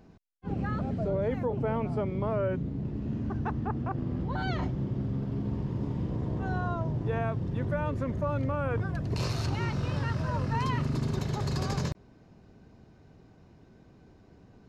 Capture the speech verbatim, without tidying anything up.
So April found some mud. What? Oh. Yeah, you found some fun mud. Yeah, get that little back.